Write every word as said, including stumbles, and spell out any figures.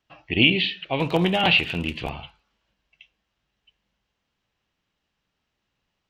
Gries of in kombinaasje fan dy twa?